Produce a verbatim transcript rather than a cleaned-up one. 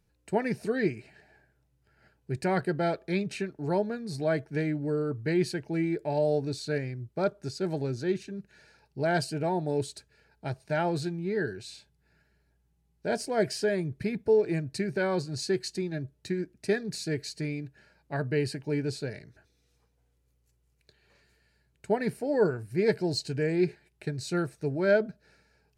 twenty-three. We talk about ancient Romans like they were basically all the same, but the civilization lasted almost a thousand years. That's like saying people in two thousand sixteen and ten sixteen are basically the same. twenty-four. Vehicles today can surf the web